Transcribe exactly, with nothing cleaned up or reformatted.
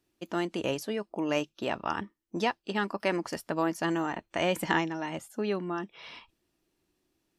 Editointi ei suju kuin leikkiä vaan. Ja ihan kokemuksesta voin sanoa, että ei se aina lähde sujumaan.